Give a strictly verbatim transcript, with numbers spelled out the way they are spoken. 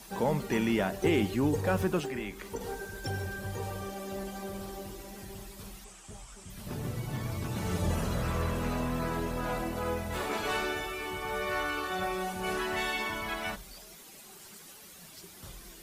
κομ.au κάθετος Greek.